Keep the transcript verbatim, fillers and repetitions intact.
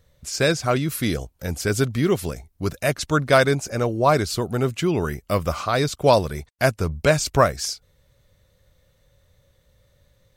says how you feel and says it beautifully with expert guidance and a wide assortment of jewelry of the highest quality at the best price.